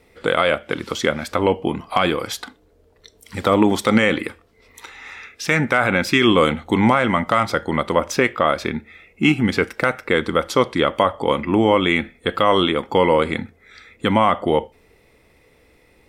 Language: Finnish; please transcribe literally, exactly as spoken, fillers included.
ajatteli tosiaan näistä lopun ajoista. Ja tämä on luvusta neljä. Sen tähden silloin, kun maailman kansakunnat ovat sekaisin, ihmiset kätkeytyvät sotia pakoon luoliin ja kallion koloihin ja maakuoppiin.